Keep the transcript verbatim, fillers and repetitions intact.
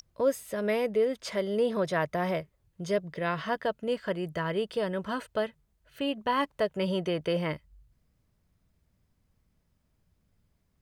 उस समय दिल छलनी हो जाता है जब ग्राहक अपने खरीदारी के अनुभव पर फीडबैक तक नहीं देते हैं।